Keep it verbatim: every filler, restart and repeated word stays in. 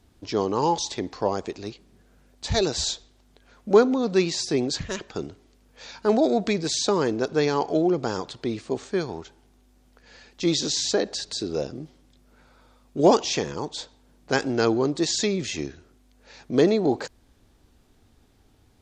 John asked him privately, "Tell us, when will these things happen? And what will be the sign that they are all about to be fulfilled?" Jesus said to them, "Watch out that no one deceives you. Many will come